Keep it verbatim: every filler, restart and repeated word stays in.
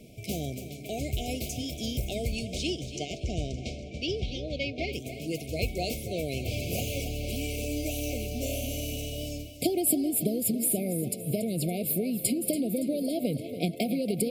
com, R I T E R U G dot com. Be holiday ready with Right Rug Flooring. Coda salutes those who served. Veterans ride free Tuesday, November eleventh, and every other day.